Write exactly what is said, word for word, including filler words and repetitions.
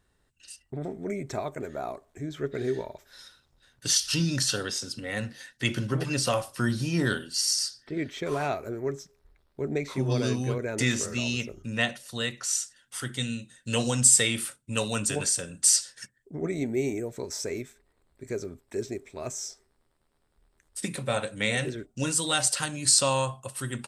What are you talking about? Who's ripping who off? The streaming services, man. They've been ripping us off for years. Dude, chill out. I mean, what's what makes you want to go Hulu, down this road all of a Disney, sudden? Netflix, freaking no one's safe, no one's What innocent. what do you mean? You don't feel safe because of Disney Plus? Think about it, man. Is there When's the last time you saw a freaking